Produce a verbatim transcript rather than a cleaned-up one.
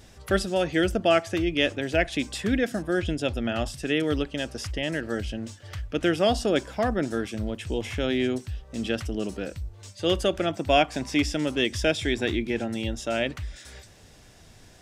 First of all, here's the box that you get. There's actually two different versions of the mouse. Today we're looking at the standard version, but there's also a carbon version, which we'll show you in just a little bit. So let's open up the box and see some of the accessories that you get on the inside.